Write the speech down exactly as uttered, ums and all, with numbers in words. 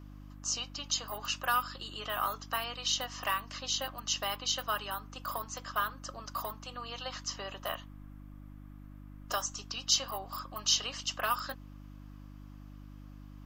Die süddeutsche Hochsprache in ihrer altbayerischen, fränkischen und schwäbischen Variante konsequent und kontinuierlich zu fördern. Dass die deutsche Hoch- und Schriftsprache